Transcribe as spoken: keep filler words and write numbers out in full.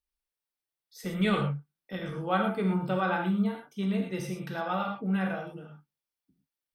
Señor, el ruano que montaba la niña tiene desenclavada una herradura.